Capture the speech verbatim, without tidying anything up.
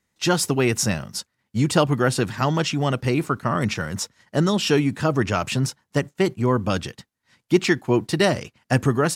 Just the way it sounds. You tell Progressive how much you want to pay for car insurance, and they'll show you coverage options that fit your budget. Get your quote today at progressive